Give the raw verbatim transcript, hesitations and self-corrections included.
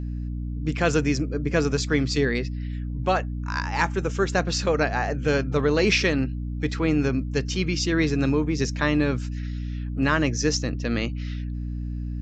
because of these because of the Scream series. But after the first episode, I, the the relation between the the T V series and the movies is kind of non-existent to me.